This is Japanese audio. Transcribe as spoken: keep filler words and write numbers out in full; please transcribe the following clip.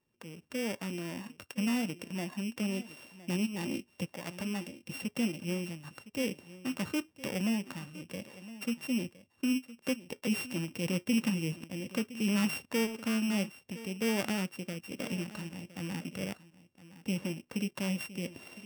と、あの、今よりってもう本当に何々ってこう頭で一生懸命言うんじゃなくて、なんかふっと思う感じで、こっちに、うんってって意識向けるっていう感じですかね。こっち今思考を考えたけど、ああ違う違う、今考えたな、みたいな。っていうふうに繰り返して、